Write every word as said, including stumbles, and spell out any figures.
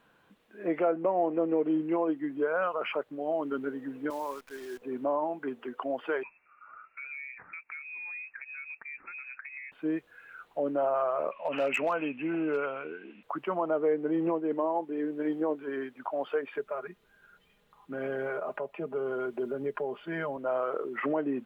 Également, on a nos réunions régulières. À chaque mois, on a des réunions des, des membres et du conseil. C'est, on a, on a joint les deux. Euh, écoutez, on avait une réunion des membres et une réunion des, du conseil séparée. Mais à partir de, de l'année passée, on a joint les